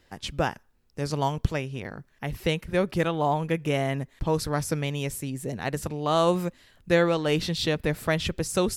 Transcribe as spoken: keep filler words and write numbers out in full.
much, but there's a long play here. I think they'll get along again post WrestleMania season. I just love their relationship. Their friendship is so